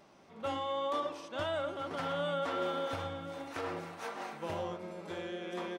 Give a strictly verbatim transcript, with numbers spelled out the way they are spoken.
داشتم